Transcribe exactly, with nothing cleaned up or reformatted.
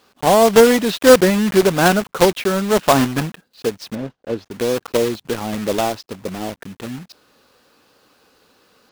"All very disturbing to the man of culture and refinement," said Smith, as the door closed behind the last of the malcontents.